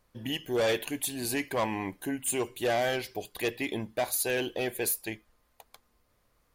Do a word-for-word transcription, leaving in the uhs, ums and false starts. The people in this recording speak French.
B peut être utilisé comme culture-piège pour traiter une parcelle infestée.